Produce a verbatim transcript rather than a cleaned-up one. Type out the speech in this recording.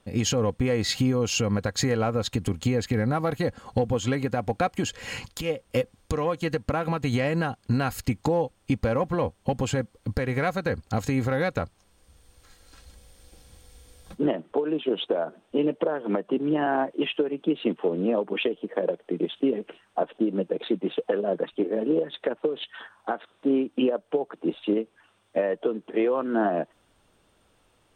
ισορροπία ισχύως μεταξύ Ελλάδας και Τουρκίας, κύριε Ναύαρχε, όπως λέγεται από κάποιους, και ε, πρόκειται πράγματι για ένα ναυτικό υπερόπλο, όπως ε, περιγράφεται αυτή η φρεγάτα? Ναι, πολύ σωστά. Είναι πράγματι μια ιστορική συμφωνία, όπως έχει χαρακτηριστεί αυτή μεταξύ της Ελλάδας και Γαλλίας, καθώς αυτή η απόκτηση ε, των τριών ε,